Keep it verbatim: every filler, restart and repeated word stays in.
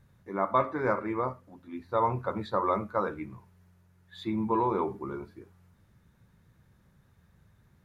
En la parte de arriba utilizaban camisa blanca de lino, símbolo de opulencia.